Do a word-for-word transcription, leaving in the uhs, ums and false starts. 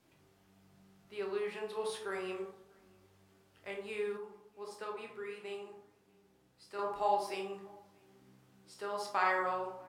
The illusions will scream, and you will still be breathing, still pulsing, still spiral,